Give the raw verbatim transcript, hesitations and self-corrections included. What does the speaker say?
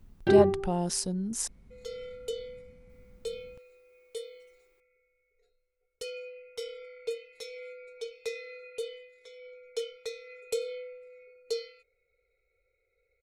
Dead persons.